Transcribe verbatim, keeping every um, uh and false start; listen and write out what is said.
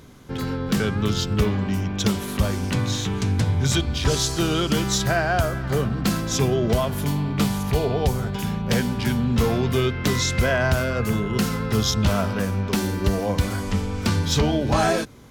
and there's no need to fight. Is it just that it's happened so often before, and you know that this battle does not end the war? So why